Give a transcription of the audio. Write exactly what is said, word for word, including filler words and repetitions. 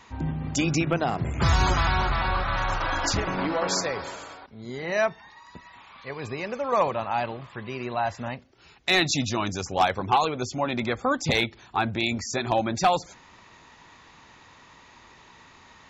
Didi Banami. Tim, you are safe. Yep. It was the end of the road on Idol for Didi last night. And she joins us live from Hollywood this morning to give her take on being sent home and tell us